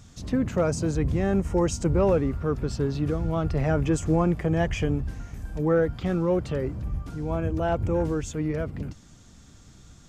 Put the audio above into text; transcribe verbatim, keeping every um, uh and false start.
Two trusses, again, for stability purposes. You don't want to have just one connection where it can rotate. You want it lapped over so you have